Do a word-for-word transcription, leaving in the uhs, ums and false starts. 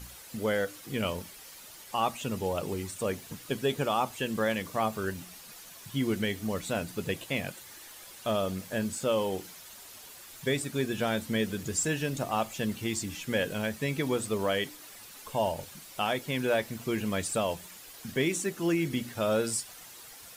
where, you know, optionable at least. Like, if they could option Brandon Crawford, he would make more sense, but they can't. Um, and so basically the Giants made the decision to option Casey Schmidt, and I think it was the right call. I came to that conclusion myself, basically because